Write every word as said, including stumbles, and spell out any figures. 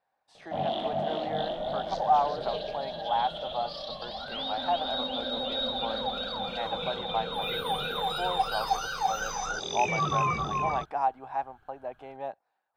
streaming on Twitch earlier for a couple hours. I was playing Last of Us, the first game. I haven't ever played those games before, and a buddy of mine told me it was P S four, so I was able to play it with all my friends. I'm like, oh my god, you haven't played that game yet?